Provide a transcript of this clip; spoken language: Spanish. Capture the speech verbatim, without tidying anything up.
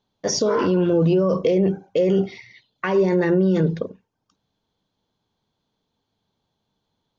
y murió en el allanamiento.